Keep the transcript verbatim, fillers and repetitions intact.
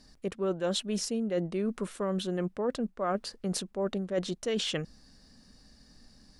It will thus be seen that dew performs an important part in supporting vegetation.